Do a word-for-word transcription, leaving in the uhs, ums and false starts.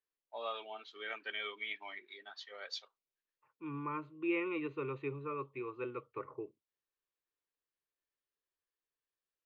All at Once hubieran tenido un hijo y, y nació eso. Más bien ellos son los hijos adoptivos del Doctor Who.